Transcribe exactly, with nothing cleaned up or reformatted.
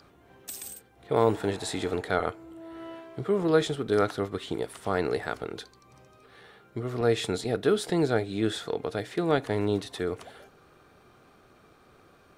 Come on, finish the siege of Ankara. Improve relations with the Elector of Bohemia finally happened. Improve relations, yeah, those things are useful, but I feel like I need to